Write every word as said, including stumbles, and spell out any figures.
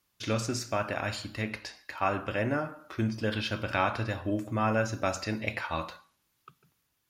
Des Schlosses war der Architekt Karl Brenner, künstlerischer Berater der Hofmaler Sebastian Eckhardt.